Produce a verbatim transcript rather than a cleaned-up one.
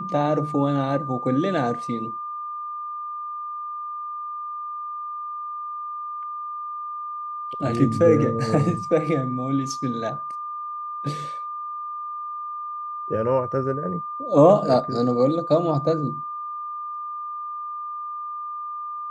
انت عارفه وانا عارفه كلنا عارفينه. طيب هتتفاجئ آه، هتتفاجئ لما اقول اسم اللاعب. يعني هو اعتزل يعني؟ اه، متأكد؟ انا بقول لك اه معتزل.